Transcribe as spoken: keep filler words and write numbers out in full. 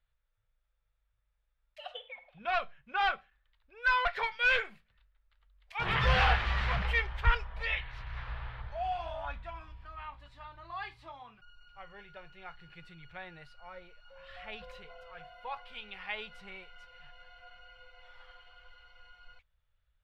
No! No! No! I can't move! I'm gone! Fucking cunt bitch! Oh, I don't know how to turn the light on! I really don't think I can continue playing this. I hate it. I fucking hate it.